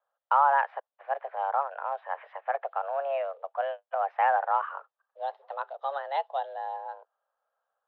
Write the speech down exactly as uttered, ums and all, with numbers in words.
اه لا، سافرت طيران، اه سaf- سافرت قانوني بكل وسائل الراحة. دلوقتي انت معاك اقامة هناك ولا؟